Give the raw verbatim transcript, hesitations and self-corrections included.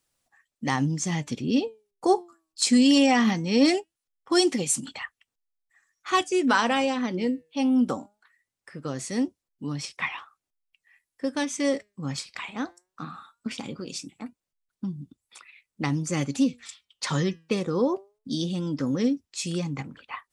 남자들이 꼭 주의해야 하는 포인트가 있습니다. 하지 말아야 하는 행동. 그것은 무엇일까요? 그것은 무엇일까요? 어, 혹시 알고 계시나요? 음, 남자들이 절대로 이 행동을 주의한답니다.